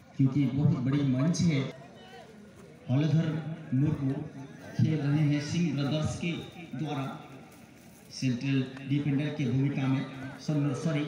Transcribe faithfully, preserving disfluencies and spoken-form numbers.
क्योंकि बहुत बड़ी मंच है। हलधर मुर्मू खेल रहे हैं सिंह ब्रदर्स के द्वारा सेंट्रल डिफेंडर की भूमिका में। सॉरी